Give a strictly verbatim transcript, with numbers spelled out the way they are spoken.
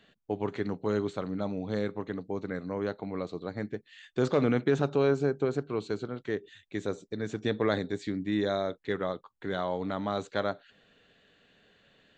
o porque no puede gustarme una mujer, porque no puedo tener novia como las otras gente. Entonces, cuando uno empieza todo ese, todo ese proceso en el que quizás en ese tiempo la gente si un día quebraba, creaba una máscara